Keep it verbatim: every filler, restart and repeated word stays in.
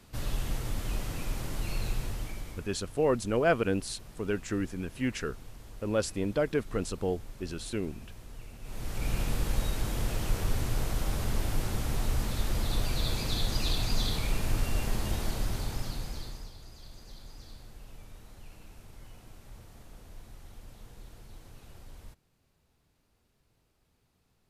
But this affords no evidence for their truth in the future, unless the inductive principle is assumed.